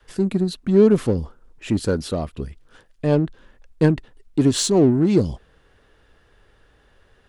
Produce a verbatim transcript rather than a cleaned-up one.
"I think it is beautiful," she said softly, "and, and it is so real."